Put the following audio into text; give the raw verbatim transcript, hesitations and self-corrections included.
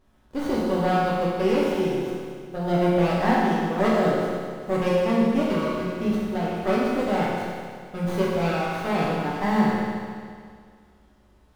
This is the one with the Pharisees, beloved by Abby and others, for they come hither and feast like friends with us, and sit by our side in the house.